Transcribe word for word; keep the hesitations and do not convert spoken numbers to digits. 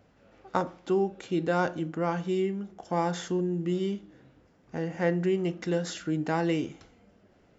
Abdul Kadir Ibrahim Kwa Soon Bee and Henry Nicholas Ridley